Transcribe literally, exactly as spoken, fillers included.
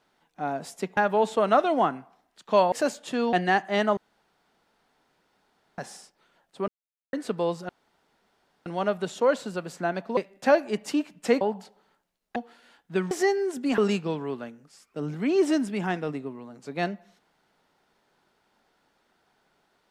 uh, stick. I have also another one. It's called access to an analysis. It's one of the principles and one of the sources of Islamic law. It, it takes the reasons behind legal rulings. The reasons behind the legal rulings. Again,